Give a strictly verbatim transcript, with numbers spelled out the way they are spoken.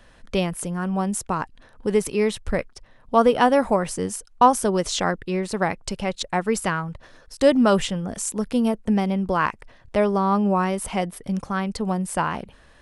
dancing on one spot, with his ears pricked, while the other horses, also with sharp ears erect to catch every sound, stood motionless, looking at the men in black, their long, wise heads inclined to one side.